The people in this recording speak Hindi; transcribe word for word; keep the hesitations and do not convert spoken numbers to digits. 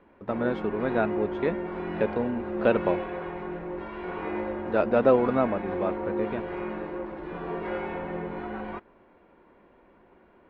पता मैंने शुरू में जानबूझ के क्या तुम कर पाओ, ज़्यादा उड़ना मत इस बात पे, ठीक है।